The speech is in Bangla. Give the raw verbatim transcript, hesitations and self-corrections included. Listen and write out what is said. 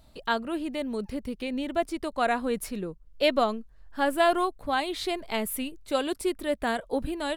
আগ্রহীদের মধ্যে থেকে নির্বাচিত করা হয়েছিল এবং 'হাজারোঁ খোয়াইশেন এইসি' চলচ্চিত্রে তাঁর অভিনয়ের